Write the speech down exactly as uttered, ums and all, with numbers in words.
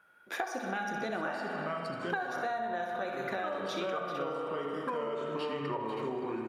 Excessive amount of dinnerware. Excessive amount of dinnerware. But then an earthquake occurred and she dropped jewelry.